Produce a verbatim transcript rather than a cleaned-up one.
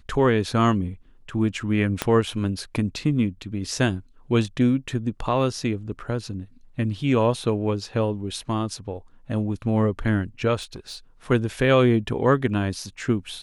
victorious army, to which reinforcements continued to be sent, was due to the policy of the president, and he also was held responsible, and with more apparent justice, for the failure to organize the troops